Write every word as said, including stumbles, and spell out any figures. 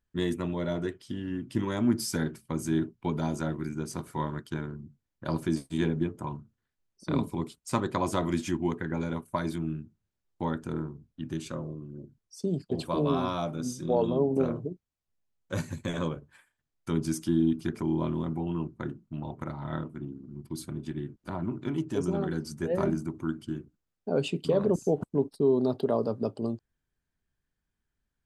minha ex-namorada que, que não é muito certo fazer podar as árvores dessa forma, que é, ela fez engenharia ambiental, né? Ela Sim, falou que, sabe aquelas árvores de rua que a galera faz um, corta e deixa um sim, fica tipo um ovalada, um assim, bolão, né? tá? Uhum. Ela, então diz que, que aquilo lá não é bom, não, faz mal para a árvore, não funciona direito. Ah, não, eu não entendo, na Exato. verdade, os É, detalhes do porquê, eu acho que quebra um mas pouco o fluxo natural da, da planta.